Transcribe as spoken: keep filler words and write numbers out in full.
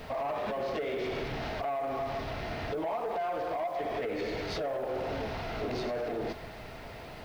uh, on stage. Um, the model now is object-based, so let me see if I can